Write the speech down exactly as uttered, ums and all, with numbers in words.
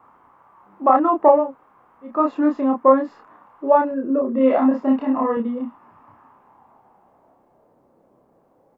But no problem, because real Singaporeans, one look they understand can already.